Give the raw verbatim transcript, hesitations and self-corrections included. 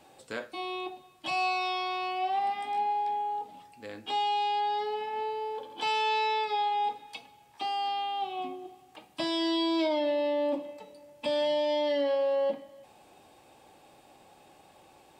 step, then